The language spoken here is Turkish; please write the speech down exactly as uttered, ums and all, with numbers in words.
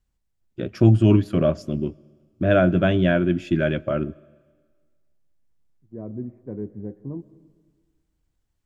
Ya çok zor bir soru aslında bu. Herhalde ben yerde bir şeyler yapardım. Yerde bir şeyler yapacaksın ama.